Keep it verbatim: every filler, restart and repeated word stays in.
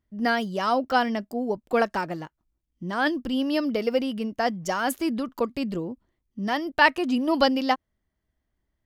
ಇದ್ನ ಯಾವ್ ಕಾರಣಕ್ಕೂ ಒಪ್ಕೊಳಕ್ಕಾಗಲ್ಲ! ನಾನ್ ಪ್ರೀಮಿಯಂ ಡೆಲಿವರಿಗಿಂತ ಜಾಸ್ತಿ ದುಡ್ಡ್ ಕೊಟ್ಟಿದ್ರೂ ನನ್ ಪ್ಯಾಕೇಜ್ ಇನ್ನೂ ಬಂದಿಲ್ಲ!